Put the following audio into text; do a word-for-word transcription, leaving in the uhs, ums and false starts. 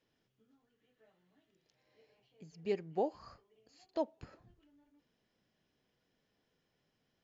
sberbox стоп